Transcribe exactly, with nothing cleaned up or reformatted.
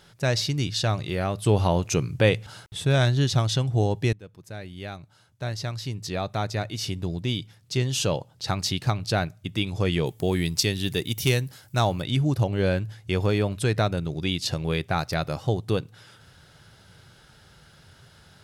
在心理上也要做好准备。虽然日常生活变得不再一样，但相信只要大家一起努力坚守长期抗战，一定会有拨云见日的一天。那我们医护同仁也会用最大的努力成为大家的后盾。